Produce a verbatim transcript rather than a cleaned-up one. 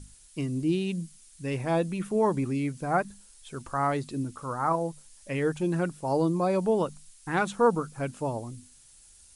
Indeed, they had before believed that, surprised in the corral, Ayrton had fallen by a bullet, as Herbert had fallen.